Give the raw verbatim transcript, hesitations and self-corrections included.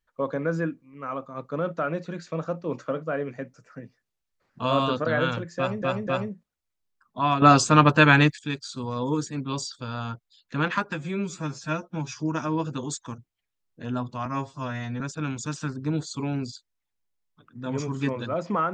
هو كان نازل من على على القناه بتاع نتفليكس، فانا خدته واتفرجت عليه من حته تانية. اه انت اه بتتفرج على تمام، نتفليكس فاهم يعني فاهم فاهم. يعني اه لا، اصل انا بتابع نتفليكس و اس ام بلس، فكمان حتى في مسلسلات مشهوره أوي واخده اوسكار لو تعرفها، يعني مثلا مسلسل جيم اوف ثرونز ده جيم اوف مشهور ثرونز جدا. اسمع